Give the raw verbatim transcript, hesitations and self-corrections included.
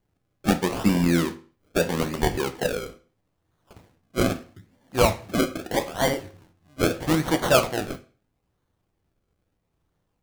people see you definitely get your terror. Yeah. I, being successful